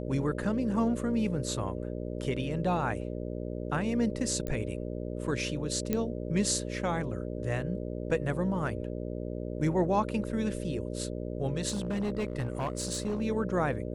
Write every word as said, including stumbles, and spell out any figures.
We were coming home from Evensong, Kitty and I. I am anticipating, for she was still Miss Schuyler then, but never mind. We were walking through the fields, while Missus Benedict and Aunt Cecilia were driving.